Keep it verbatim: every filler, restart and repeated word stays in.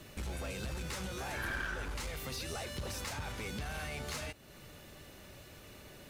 Away, let me dim the light. Look different, she like, but stop it. Nah, I ain't playing.